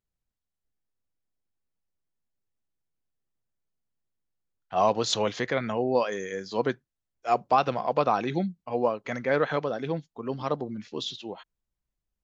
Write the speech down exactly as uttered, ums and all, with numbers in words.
اه بص، هو الفكره ان هو آه، ظابط. بعد ما قبض عليهم، هو كان جاي يروح يقبض عليهم كلهم، هربوا من فوق السطوح.